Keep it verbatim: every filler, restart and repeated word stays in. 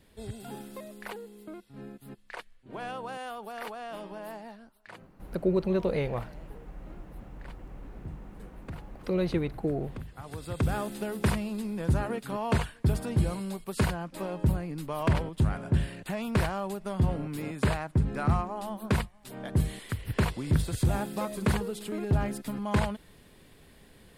แต่กูก็ต้องเลือกตัวเองว่ะต้องเลือกชีวิตกู I was about thirteen as I recall just a young whippersnapper playing ball trying to hang out with the homies after dark we used to slap box until the street lights come on